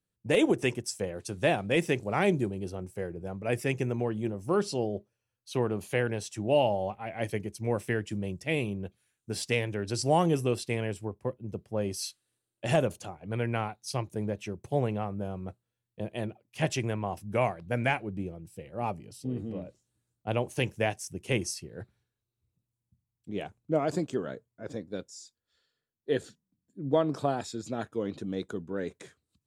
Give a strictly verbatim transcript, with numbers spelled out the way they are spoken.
they would think it's fair to them. They think what I'm doing is unfair to them. But I think in the more universal sort of fairness to all, I, I think it's more fair to maintain the standards as long as those standards were put into place ahead of time and they're not something that you're pulling on them and, and catching them off guard. Then that would be unfair, obviously. Mm-hmm. But I don't think that's the case here. Yeah. No, I think you're right. I think that's if one class is not going to make or break